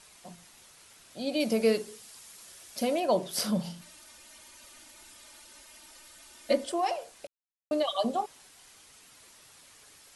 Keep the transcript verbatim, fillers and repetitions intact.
일이 되게 재미가 없어. 애초에 그냥 안정